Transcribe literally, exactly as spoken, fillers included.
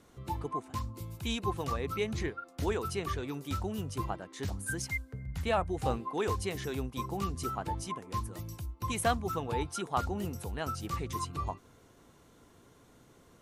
五个部分。第一部分为编制国有建设用地供应计划的指导思想。第二部分国有建设用地供应计划的基本原则。第三部分为计划供应总量及配置情况。